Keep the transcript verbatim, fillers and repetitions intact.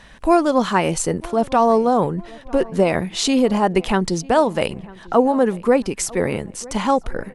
Poor little Hyacinth, left all alone, but there, she had had the Countess Belvane, a woman of great experience, to help her.